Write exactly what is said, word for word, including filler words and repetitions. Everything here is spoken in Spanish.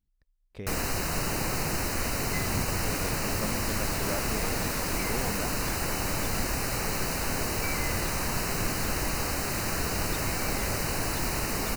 que estamos en la ciudad de Girona.